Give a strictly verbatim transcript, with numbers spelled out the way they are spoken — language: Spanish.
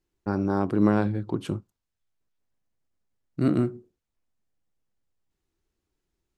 Ah, nada, primera vez que escucho. Mm, mm.